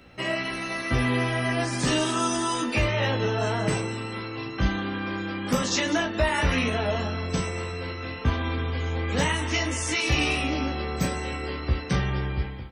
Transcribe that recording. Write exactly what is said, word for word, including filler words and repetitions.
Together, pushing the barrier, planting seeds.